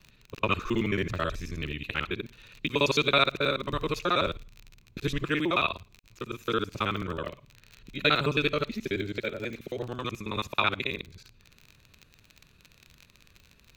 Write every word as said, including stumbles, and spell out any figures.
of whom the entire season may be counted. You've also got uh, Marco Estrada pitching pretty well for the third time in a row. You got Jose Bautista, who's got, I think, four home runs in the last five games.